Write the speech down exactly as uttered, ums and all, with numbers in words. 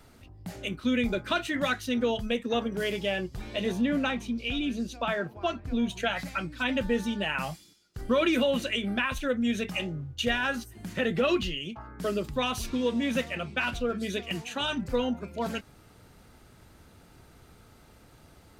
including the country rock single Make Lovin' Great Again and his new nineteen eighties inspired funk blues track I'm Kinda Busy Now. Brody holds a Master of Music in Jazz Pedagogy from the Frost School of Music and a Bachelor of Music in Trombone Performance